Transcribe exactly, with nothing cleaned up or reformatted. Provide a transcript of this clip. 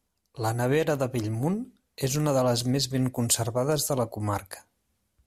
La Nevera de Bellmunt és una de les més ben conservades de la comarca.